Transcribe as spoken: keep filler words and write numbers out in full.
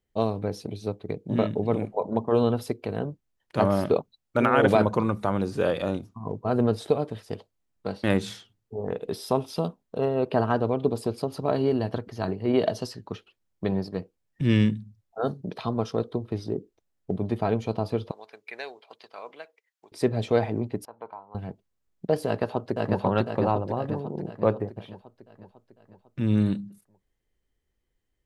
اه بس بالظبط كده بقى اوفر. امم. مكرونه نفس الكلام. تمام. هتسلقها. ده انا عارف وبعد المكرونه بتعمل ازاي، اي. آه، وبعد ما تسلقها تغسلها بس. ماشي. آه، الصلصه آه، كالعاده برضو، بس الصلصه بقى هي اللي هتركز عليها، هي اساس الكشري بالنسبه لي. امم. تمام. بتحمر شويه توم في الزيت، وبتضيف عليهم شويه عصير طماطم كده، وتحط توابلك، وتسيبها شويه حلوين تتسبك على نار هاديه. بس بعد كده تحط المكونات كلها على بعض وتودي يا باشا. امم.